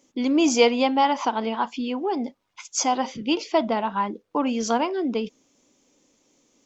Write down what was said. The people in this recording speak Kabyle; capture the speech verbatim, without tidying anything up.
Lmizirya mi ara teɣli ɣef yiwen, tettarra-t di lfad arɣal, ur yeẓri anda ay tella.